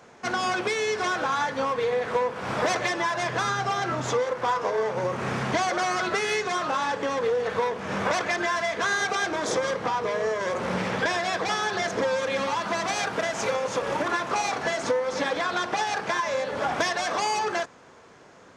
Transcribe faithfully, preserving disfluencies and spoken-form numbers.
No olvido al año viejo, porque me ha dejado al usurpador. Yo no olvido al año viejo, porque me ha dejado al usurpador. Me dejó al espurio, al poder precioso, una corte sucia y a la puerca él. Me dejó una...